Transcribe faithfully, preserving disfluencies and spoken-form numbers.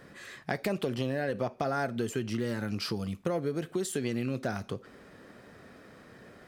accanto al generale Pappalardo e ai suoi gilet arancioni. Proprio per questo viene notato